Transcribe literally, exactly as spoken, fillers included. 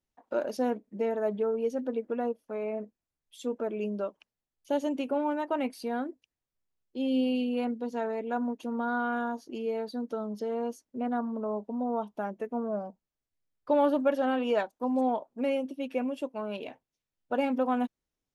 O sea, de verdad, yo vi esa película y fue súper lindo. O sea, sentí como una conexión y empecé a verla mucho más y eso, entonces me enamoró como bastante como, como su personalidad, como me identifiqué mucho con ella. Por ejemplo, cuando